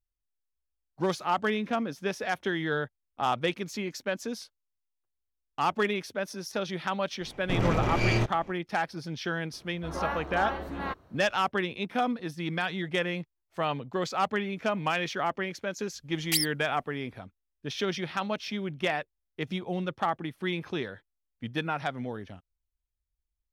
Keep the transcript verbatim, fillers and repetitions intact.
Gross operating income is this after your uh, vacancy expenses. Operating expenses tells you how much you're spending in order to operate property, taxes, insurance, maintenance, stuff like that. Net operating income is the amount you're getting from gross operating income minus your operating expenses, gives you your net operating income. This shows you how much you would get if you own the property free and clear, if you did not have a mortgage on it.